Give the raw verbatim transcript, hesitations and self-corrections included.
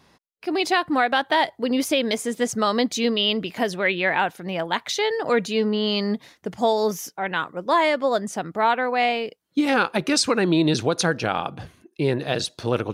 Can we talk more about that? When you say misses this moment, do you mean because we're a year out from the election, or do you mean the polls are not reliable in some broader way? Yeah, I guess what I mean is, what's our job in as political